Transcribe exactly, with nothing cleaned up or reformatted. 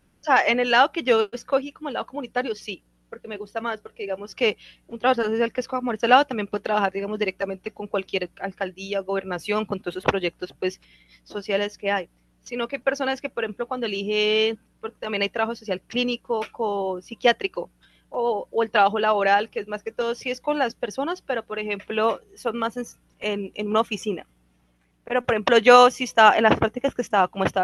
O sea, en el lado que yo escogí como el lado comunitario, sí, porque me gusta más, porque digamos que un trabajador social que escoja por ese lado también puede trabajar, digamos, directamente con cualquier alcaldía, gobernación, con todos esos proyectos, pues, sociales que hay. Sino que hay personas que, por ejemplo, cuando eligen, porque también hay trabajo social clínico, con, psiquiátrico, o, o el trabajo laboral, que es más que todo, sí es con las personas, pero, por ejemplo, son más en, en, en una oficina. Pero, por ejemplo, yo sí estaba, en las prácticas que estaba, como estaba